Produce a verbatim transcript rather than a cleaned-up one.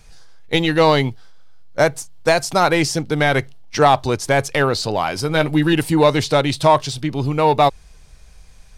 And you're going, that's that's not asymptomatic droplets, that's aerosolized. And then we read a few other studies, talk to some people who know about